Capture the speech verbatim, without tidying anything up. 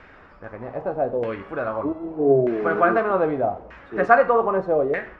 Genial. Esta sale todo hoy, fuera de dragón. Uh, Con el cuarenta menos de vida. Sí. Te sale todo con ese hoy, ¿eh?